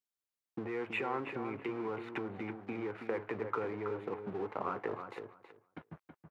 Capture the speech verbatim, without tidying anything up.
Their chance meeting was to deeply affect the careers of both artists.